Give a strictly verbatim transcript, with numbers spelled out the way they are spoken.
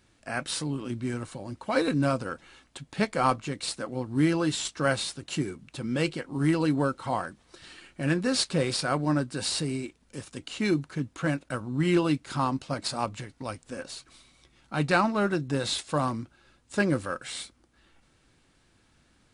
Absolutely beautiful, and quite another to pick objects that will really stress the cube, to make it really work hard. And in this case, I wanted to see if the cube could print a really complex object like this. I downloaded this from Thingiverse.